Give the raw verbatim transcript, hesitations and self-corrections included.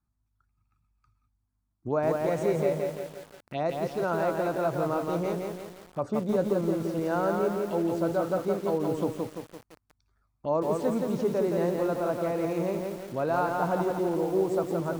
वो ऐत कैसे है? ऐत इस तरह है कि अल्लाह ताला फरमाते हैं फफिदियतुन मिन सियामिन औ सदक़तिन औ नुसुक, और उससे भी पीछे चले जाएं, अल्लाह ताला कह रहे हैं वला तहलिकू रुऊसकुम